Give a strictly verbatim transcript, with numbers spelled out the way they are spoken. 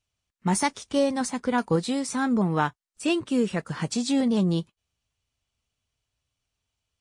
正木系の桜ごじゅうさんぼんは、せんきゅうひゃくはちじゅうねんに、